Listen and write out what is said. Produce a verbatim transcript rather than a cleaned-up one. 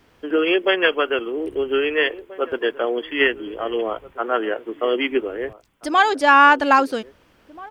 လူရင်းပိုင်းနဲ့ပတ်သက်လို့လူရင်းနဲ့ပတ်သက်တဲ့တာဝန်ရှိတဲ့သူအားလုံးကဌာနတွေကသူဆောင်ရွက်ပြီးဖြစ်သွားတယ်ကျမတို့ကြားတလောက်ဆို